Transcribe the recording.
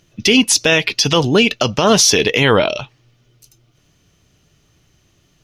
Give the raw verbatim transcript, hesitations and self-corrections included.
dates back to the late Abbasid era.